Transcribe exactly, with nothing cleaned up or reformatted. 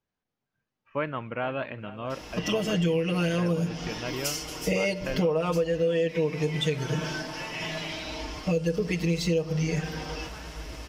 Fue nombrada en honor al थोड़ा सा जोड़ लगाया हुआ है ए थोड़ा बजे तो ये टूट के पीछे गिरे और देखो कितनी सी रख दी है।